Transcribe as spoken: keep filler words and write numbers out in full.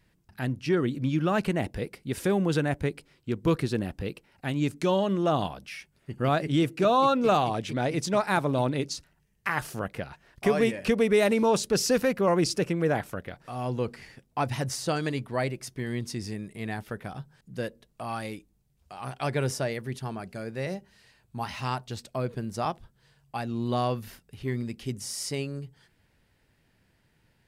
And jury, I mean, you like an epic. Your film was an epic. Your book is an epic. And you've gone large, right? You've gone large, mate. It's not Avalon. It's Africa. Could oh, we yeah. could we be any more specific, or are we sticking with Africa? Oh, look, I've had so many great experiences in, in Africa that I, I, I got to say, every time I go there, my heart just opens up. I love hearing the kids sing.